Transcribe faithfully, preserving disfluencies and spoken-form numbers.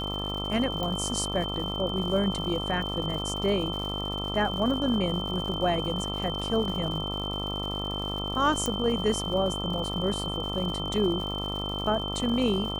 and at once suspected what we learned to be a fact the next day, that one of the men with the wagons had killed him. Possibly this was the most merciful thing to do, but to me